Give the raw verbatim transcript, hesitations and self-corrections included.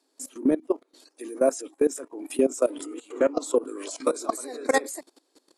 instrumento que le da certeza, confianza a los mexicanos sobre los resultados electorales.